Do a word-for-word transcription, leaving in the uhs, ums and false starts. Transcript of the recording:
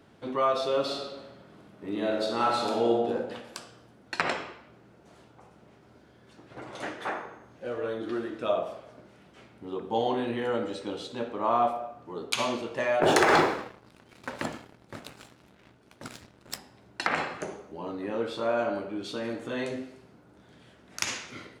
process, and yet it's not so old that everything's really tough. There's a bone in here. I'm just going to snip it off where the tongue's attached. One on the other side, I'm going to do the same thing.